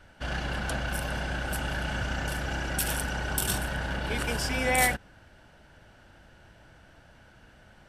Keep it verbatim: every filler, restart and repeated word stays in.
You can see there